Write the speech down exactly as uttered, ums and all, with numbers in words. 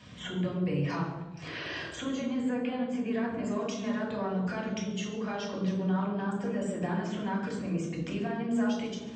sudom B i H. Suđenje za genocid i ratne zločine Radovanu Karadžiću u Haškom tribunalu nastavlja se danas u nakrsnim ispitivanjem. Zaštićen